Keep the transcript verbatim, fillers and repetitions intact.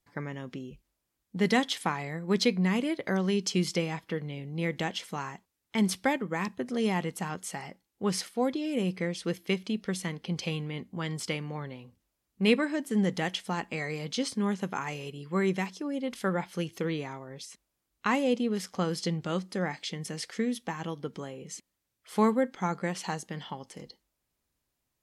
Sacramento Bee. The Dutch Fire, which ignited early Tuesday afternoon near Dutch Flat and spread rapidly at its outset, was forty-eight acres with fifty percent containment Wednesday morning. Neighborhoods in the Dutch Flat area just north of I eighty were evacuated for roughly three hours. I eighty was closed in both directions as crews battled the blaze. Forward progress has been halted.